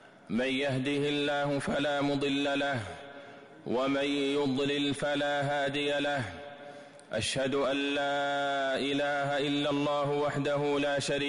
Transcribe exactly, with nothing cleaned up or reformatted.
من يهده الله فلا مضل له ومن يضلل فلا هادي له. أشهد أن لا إله إلا الله وحده لا شريك له